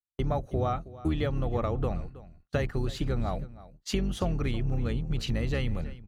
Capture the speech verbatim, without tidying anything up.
मावख'आ उइलियाम नगराव दं, जायखौ सिगाङाव सिम संग्रि मुङै मिथिनाय जायोमोन।